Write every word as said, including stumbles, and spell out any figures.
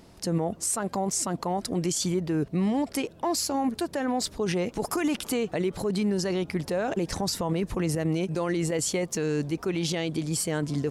cinquante cinquante ont décidé de monter ensemble totalement ce projet pour collecter les produits de nos agriculteurs, les transformer pour les amener dans les assiettes des collégiens et des lycéens d'Île-de-France.